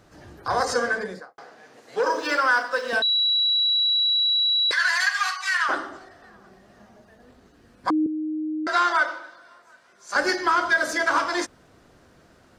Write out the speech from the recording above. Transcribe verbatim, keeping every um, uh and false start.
අවශ්‍ය වෙන නිසා බොරු කියනවා ඇත්ත කියන්නේ සජිත් මහත්තයා සියයට හතළිස්